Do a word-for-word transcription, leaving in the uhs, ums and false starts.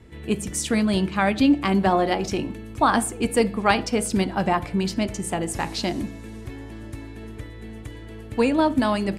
It's extremely encouraging and validating. Plus, it's a great testament of our commitment to satisfaction. We love knowing the